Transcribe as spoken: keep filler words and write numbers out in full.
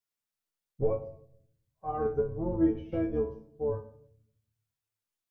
What are the movies scheduled for